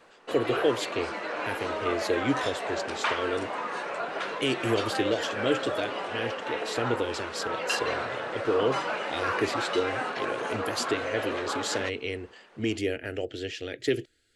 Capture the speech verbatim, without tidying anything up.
Khodorkovsky having his uh, U P O S business down, and he, he obviously lost most of that, managed to get some of those assets uh, abroad, because uh, he's still you know, investing heavily, as you say, in media and oppositional activity.